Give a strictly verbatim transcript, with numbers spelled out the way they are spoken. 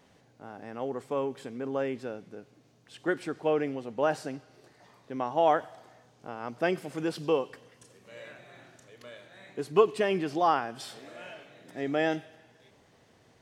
uh, and older folks and middle age. Uh, the scripture quoting was a blessing to my heart. Uh, I'm thankful for this book. Amen. Amen. This book changes lives. Amen. Amen.